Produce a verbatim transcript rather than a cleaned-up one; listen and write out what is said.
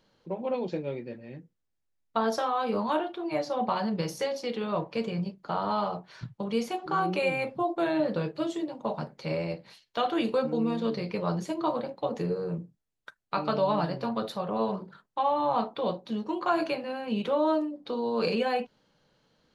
그런 거라고 생각이 되네. 맞아. 영화를 통해서 많은 메시지를 얻게 되니까 우리 생각의 음, 폭을 넓혀주는 것 같아. 나도 이걸 보면서 음, 되게 많은 생각을 했거든. 아까 너가 말했던 음, 것처럼, 아, 또 어떤 누군가에게는 이런 또 에이아이